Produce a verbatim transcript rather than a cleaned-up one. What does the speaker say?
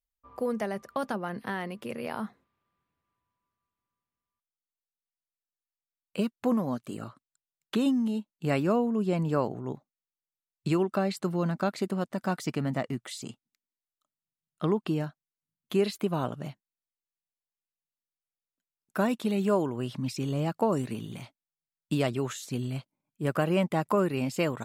Kuuntelet Otavan äänikirjaa. Eppunuotio. Kingi ja joulujen joulu. Julkaistu vuonna kaksituhattakaksikymmentäyksi. Lukija Kirsti Valve. Kaikille jouluihmisille ja koirille. Ja Jussille, joka rientää koirien seuraksi.